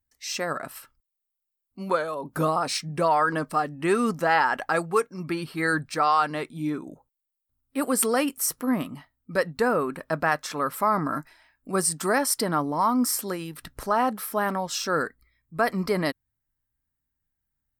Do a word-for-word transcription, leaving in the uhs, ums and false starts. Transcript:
Sheriff. Well, gosh darn, if I do that, I wouldn't be here jawing at you. It was late spring, but Dode, a bachelor farmer, was dressed in a long-sleeved plaid flannel shirt, buttoned in a